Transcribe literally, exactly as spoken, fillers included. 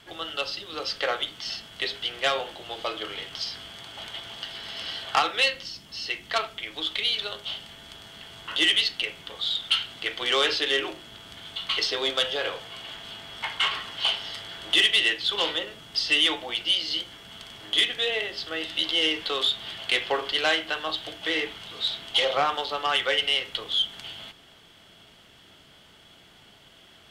Comandasius escravits que espingaban como fadiolets. Almens se calque vos crido, girvisquepos, que puiro esse lelu, e se voi mangiarò. Girbidet sulomen se io voi disi, girbes, mai filietos, que fortilaita mas pupetos, que ramos amai vainetos.